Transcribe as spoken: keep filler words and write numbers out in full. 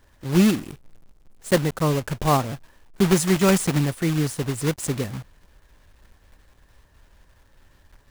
"We," said Nicola Caparra, who was rejoicing in the free use of his lips again.